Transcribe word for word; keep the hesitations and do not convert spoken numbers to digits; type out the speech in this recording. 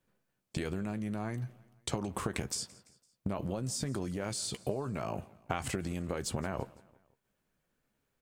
The other ninety-nine? Total crickets. Not one single yes or no after the invites went out.